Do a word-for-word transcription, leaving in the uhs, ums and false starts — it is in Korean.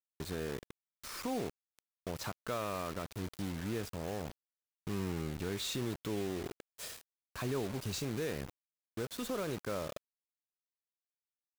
이제 프로 작가가 되기 위해서 음, 열심히 또 달려오고 계신데 웹소설 하니까